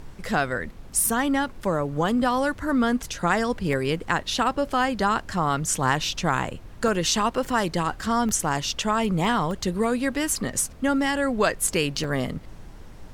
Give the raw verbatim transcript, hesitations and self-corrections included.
Covered. Sign up for a one dollar per month trial period at shopify.com slash try. Go to shopify.com slash try now to grow your business, no matter what stage you're in.